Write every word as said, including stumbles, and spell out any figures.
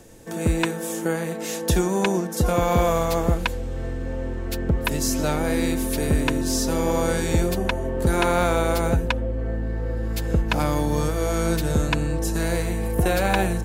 Be afraid to talk. This life is all you got. I wouldn't take that